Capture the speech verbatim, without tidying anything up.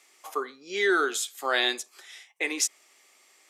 for years, friends, and he's